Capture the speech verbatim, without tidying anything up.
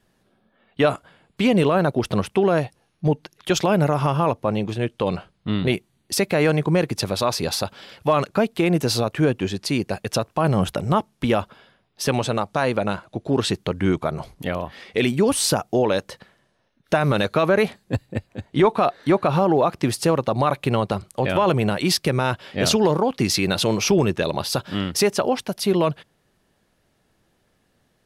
Ja pieni lainakustannus tulee, mutta jos lainaraha on halpaa niin kuin se nyt on, mm. niin sekä ei ole niin kuin merkitsevässä asiassa, vaan kaikkein eniten sä saat hyötyä sit siitä, että sä oot painanut sitä nappia semmoisena päivänä, kun kurssit on dyykannut. Joo. Eli jos sä olet tämmöinen kaveri, joka, joka haluaa aktiivisesti seurata markkinoita, oot Joo. valmiina iskemään Joo. ja sulla on roti siinä sun suunnitelmassa. Mm. Se, että sä ostat silloin